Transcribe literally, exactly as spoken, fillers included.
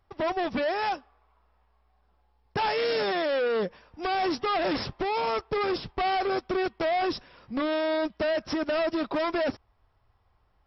Vamos ver. Tá aí! Mais dois pontos para o Tritões num touchdown de conversão.